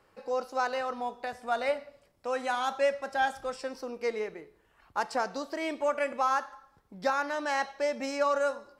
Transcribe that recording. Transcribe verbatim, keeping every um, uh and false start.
Course वाले और mock test वाले, तो यहाँ पे पचास क्वेश्चन उनके लिए भी। अच्छा, दूसरी इंपॉर्टेंट बात, ज्ञानम ऐप पे भी और